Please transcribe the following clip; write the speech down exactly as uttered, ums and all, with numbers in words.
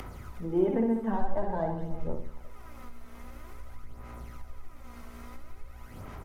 Lebenstag erreicht wird.